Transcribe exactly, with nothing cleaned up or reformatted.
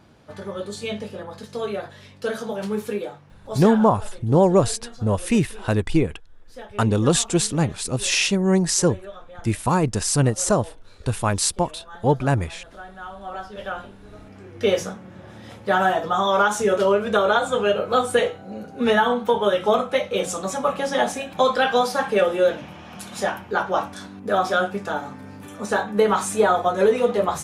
No moth, nor rust, nor thief had appeared, and the lustrous lengths of shimmering silk defied the sun itself to find spot or blemish. Ya no es más Horacio, te vuelvo y te abrazo, pero no sé, me da un poco de corte eso. No sé por qué soy así. Otra cosa que odio de mí, o sea, la cuarta, demasiado despistada. O sea, demasiado, cuando yo le digo demasiado.